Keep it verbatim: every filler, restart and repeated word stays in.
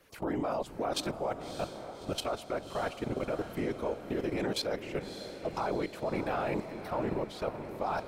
Three miles west of Wadena, the suspect crashed into another vehicle near the intersection of Highway twenty-nine and County Road seventy-five.